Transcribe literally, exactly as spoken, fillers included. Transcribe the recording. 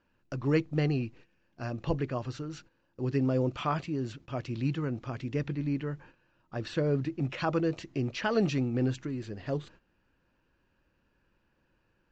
a great many um, public offices within my own party as party leader and party deputy leader. I've served in cabinet in challenging ministries in health,